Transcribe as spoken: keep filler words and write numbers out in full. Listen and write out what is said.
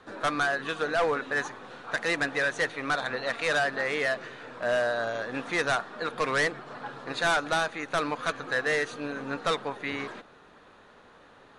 فما الجزء الأول تقريبا دراسات في المرحلة الأخيرة اللي هي آه نفيذها القروين. إن شاء الله في طال مخطط هذا ننطلقوا في